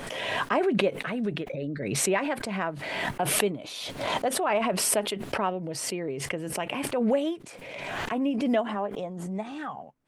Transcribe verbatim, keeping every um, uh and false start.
I would get I would get angry. See, I have to have a finish. That's why I have such a problem with series, because it's like I have to wait. I need to know how it ends now.